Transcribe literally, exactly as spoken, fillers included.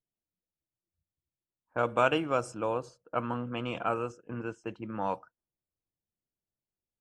Her body was lost among many others in the city morgue.